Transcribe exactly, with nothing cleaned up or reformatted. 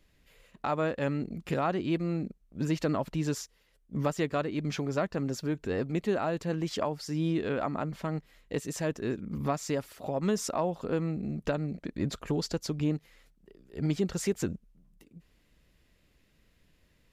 Aber ähm, gerade eben sich dann auf dieses, was Sie ja gerade eben schon gesagt haben, das wirkt äh, mittelalterlich auf Sie äh, am Anfang. Es ist halt äh, was sehr Frommes auch, ähm, dann ins Kloster zu gehen. Mich interessiert es,